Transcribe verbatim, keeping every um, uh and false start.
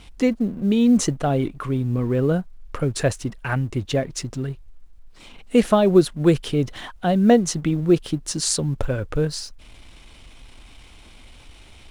"Didn't mean to dye it green, Marilla," protested Anne dejectedly. "If I was wicked, I meant to be wicked to some purpose."